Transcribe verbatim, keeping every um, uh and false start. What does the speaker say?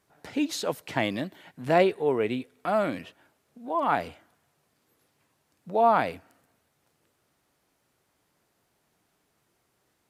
piece of Canaan they already owned. Why? Why?